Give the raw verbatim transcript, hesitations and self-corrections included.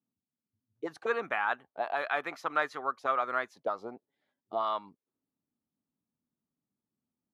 it's good and bad. I, I think some nights it works out, other nights it doesn't. Um,